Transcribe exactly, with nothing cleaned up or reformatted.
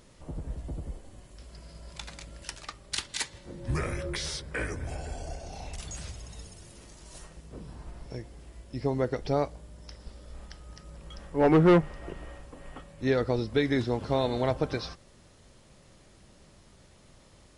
Max ammo. Hey, you coming back up top? Want me to? Yeah, because this big dude's gonna come, and when I put this